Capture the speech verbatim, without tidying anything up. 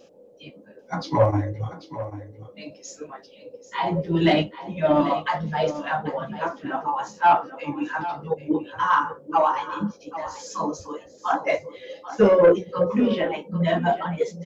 That's fine. That's fine. Thank you so much. Thank you so much. I do like your advice to everyone. We have to love ourselves and we have to know who we are. Our identity is so, so important. So in conclusion, like never underestimate